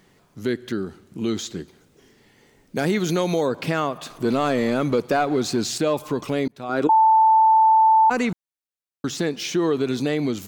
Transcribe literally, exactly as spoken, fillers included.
Victor Lustig. Now, he was no more a count than I am, but that was his self-proclaimed title. I'm not even one hundred percent sure that his name was